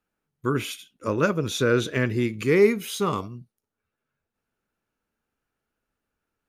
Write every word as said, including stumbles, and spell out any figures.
Verse eleven says, and he gave some